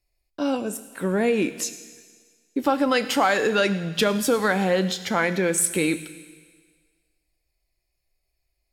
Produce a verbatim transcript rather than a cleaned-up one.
Oh, it was great. He fucking like try like jumps over a hedge trying to escape